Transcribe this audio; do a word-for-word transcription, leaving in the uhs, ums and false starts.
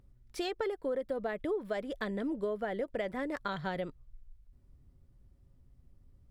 చేపల కూరతోబాటు వరి అన్నం గోవాలో ప్రధాన ఆహారం.